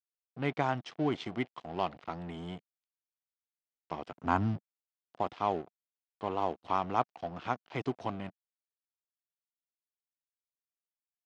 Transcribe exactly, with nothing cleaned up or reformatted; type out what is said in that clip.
ในการช่วยชีวิตของหล่อนครั้งนี้ต่อจากนั้นพ่อเฒ่าก็เล่าความลับของฮักให้ทุกคนเนี่ย